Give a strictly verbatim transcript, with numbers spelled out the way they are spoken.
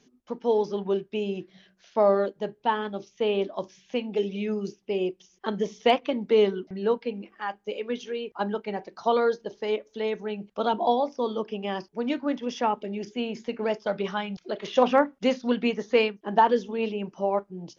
proposal will be for the ban of sale of single-use vapes. And the second bill, I'm looking at the imagery, I'm looking at the colours, the fa- flavouring, but I'm also looking at when you go into a shop and you see cigarettes are behind like a shutter, this will be the same. And that is really important